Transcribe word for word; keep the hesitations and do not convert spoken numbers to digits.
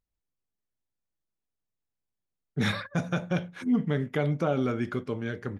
Me encanta la dicotomía que